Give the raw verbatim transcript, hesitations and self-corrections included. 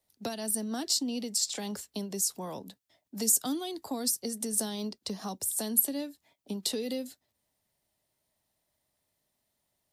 but as a much-needed strength in this world. This online course is designed to help sensitive, intuitive,